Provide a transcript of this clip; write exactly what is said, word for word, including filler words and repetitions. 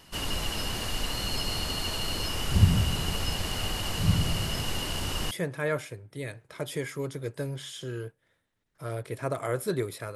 劝他要省电，他却说这个灯是，呃，给他的儿子留下的。